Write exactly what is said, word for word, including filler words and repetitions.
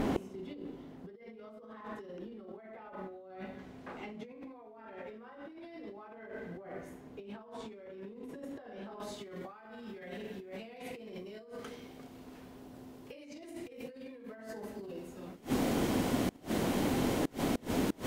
to do. But then you also have to, you know, work out more and drink more water. In my opinion, water works. It helps your immune system, it helps your body, your, your hair, skin, and nails. It's just, it's a universal fluid, so.